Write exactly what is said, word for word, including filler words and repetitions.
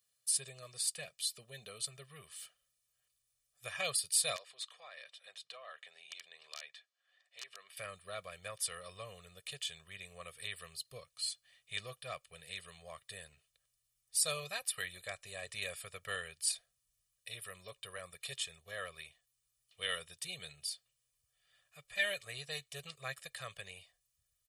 sitting on the steps, the windows, and the roof. The house itself was quiet and dark in the evening light. Avram found Rabbi Meltzer alone in the kitchen reading one of Avram's books. He looked up when Avram walked in. "So that's where you got the idea for the birds." Avram looked around the kitchen warily. "Where are the demons?" "Apparently they didn't like the company."